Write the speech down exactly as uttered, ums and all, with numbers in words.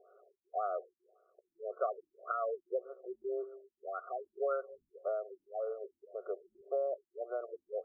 uh, you know, talk about how different we do, uh, how it works, and why we look at people, and then we get